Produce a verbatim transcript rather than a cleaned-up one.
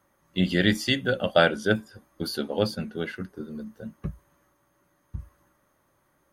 Iger-it-id ɣer sdat usebɣes n twacult d medden.